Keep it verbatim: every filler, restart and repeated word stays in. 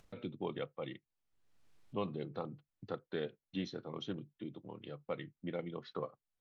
っていうところでやっぱり飲んで歌、歌って人生楽しむっていうところにやっぱり南の人は